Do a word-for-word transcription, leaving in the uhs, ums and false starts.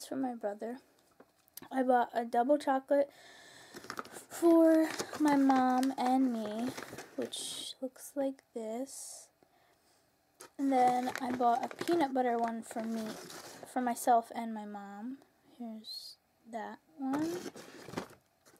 for my brother. I bought a double chocolate for my mom and me, which looks like this. And then I bought a peanut butter one for me, for myself and my mom. Here's that one.